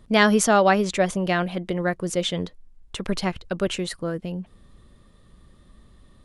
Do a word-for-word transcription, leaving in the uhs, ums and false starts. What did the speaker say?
Now he saw why his dressing gown had been requisitioned, to protect a butcher's clothing.